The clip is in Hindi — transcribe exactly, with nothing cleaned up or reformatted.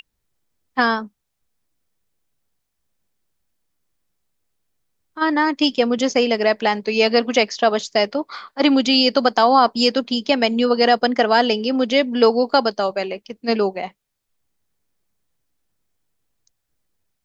हाँ हाँ ना, ठीक है, मुझे सही लग रहा है प्लान तो ये, अगर कुछ एक्स्ट्रा बचता है तो। अरे मुझे ये तो बताओ आप, ये तो ठीक है मेन्यू वगैरह अपन करवा लेंगे, मुझे लोगों का बताओ पहले, कितने लोग हैं।